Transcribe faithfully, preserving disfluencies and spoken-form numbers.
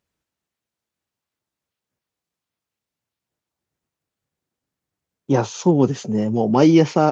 いや、そうですね。もう毎朝